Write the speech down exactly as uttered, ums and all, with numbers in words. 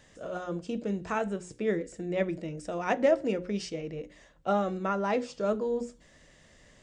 um, keeping positive spirits and everything. So I definitely appreciate it. Um, my life struggles,